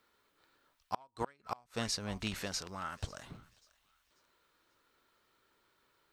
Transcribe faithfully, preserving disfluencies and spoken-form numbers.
All great offensive and defensive line play.